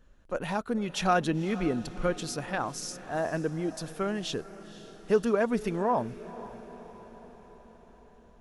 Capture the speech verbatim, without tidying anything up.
But how can you charge a Nubian to purchase a house and a mute to furnish it? He'll do everything wrong.